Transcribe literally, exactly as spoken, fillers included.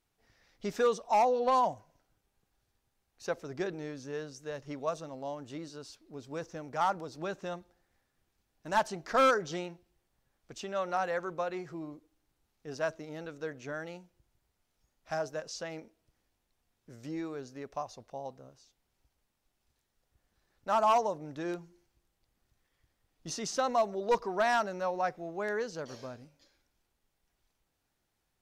He feels all alone. Except for the good news is that he wasn't alone. Jesus was with him. God was with him. And that's encouraging. But you know, not everybody who is at the end of their journey has that same view as the Apostle Paul does. Not all of them do. You see, some of them will look around and they'll like, well, where is everybody?